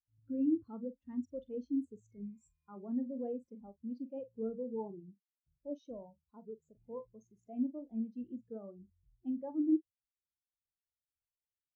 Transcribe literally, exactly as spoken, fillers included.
Green public transportation systems are one of the ways to help mitigate global warming. For sure, public support for sustainable energy is growing, and governments